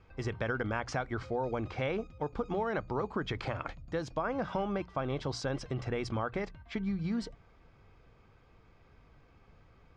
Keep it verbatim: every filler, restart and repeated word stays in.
Is it better to max out your four oh one k or put more in a brokerage account? Does buying a home make financial sense in today's market? Should you use